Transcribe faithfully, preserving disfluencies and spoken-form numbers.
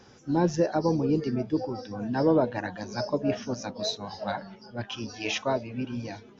maze abo mu yindi midugudu na bo bagaragaza ko bifuza gusurwa bakigishwa Bibiliya